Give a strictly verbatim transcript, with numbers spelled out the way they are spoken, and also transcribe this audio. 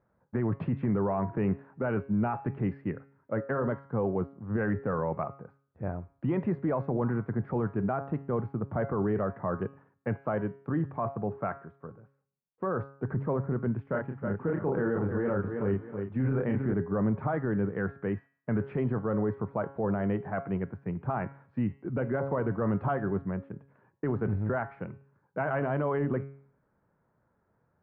they were teaching the wrong thing. That is not the case here. Like, Aeromexico was very thorough about this. Yeah. The N T S B also wondered if the controller did not take notice of the Piper radar target and cited three possible factors for this. First, the controller could have been distracted from the critical area of his radar display due to the entry of the Grumman Tiger into the airspace and the change of runways for Flight four ninety-eight happening at the same time. See, that's why the Grumman Tiger was mentioned. It was a mm-hmm. distraction. I, I know, it, like,